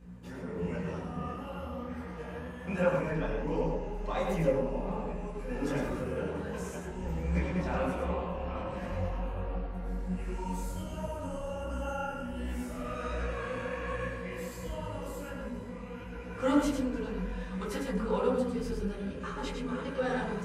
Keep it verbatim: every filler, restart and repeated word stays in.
혼자 먹는 게 아니고 파이팅이라고 너무 잘 먹어요. 되게 잘하죠. 그런 친구들은 어쨌든 그 어려운 상태에 있어서는 하고 싶으면 할 거야 라고